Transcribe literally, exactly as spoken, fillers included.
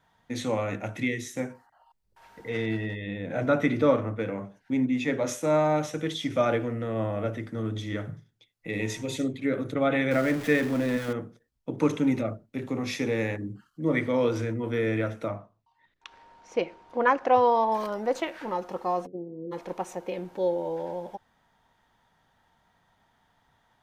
ne so, a, a Trieste, e andate e ritorno però, quindi cioè, basta saperci fare con uh, la tecnologia e si possono tro- trovare veramente buone opportunità per conoscere nuove cose, nuove realtà. Sì, un altro, invece, un altro cosa, un altro passatempo